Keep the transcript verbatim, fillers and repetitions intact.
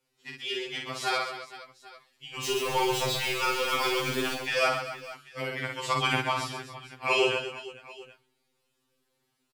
que tiene que pasar, y nosotros vamos a seguir dando la mano que tenemos que dar para que las cosas buenas pasen ahora.